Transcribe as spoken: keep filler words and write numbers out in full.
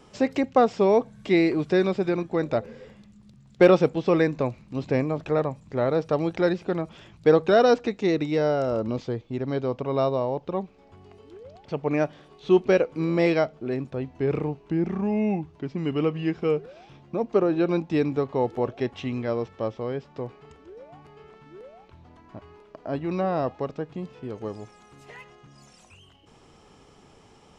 No sé qué pasó que ustedes no se dieron cuenta, pero se puso lento. Ustedes no, claro, Clara, está muy clarísimo, no. Pero Clara es que quería, no sé, irme de otro lado a otro. Se ponía súper mega lento. Ay, perro, perro, casi me ve la vieja. No, pero yo no entiendo como por qué chingados pasó esto. ¿Hay una puerta aquí? Sí, a huevo.